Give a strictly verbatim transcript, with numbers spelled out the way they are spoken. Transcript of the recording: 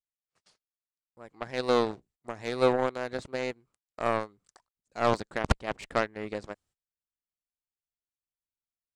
Like my Halo, my Halo one I just made. Um, that was a crappy capture card. I know you guys might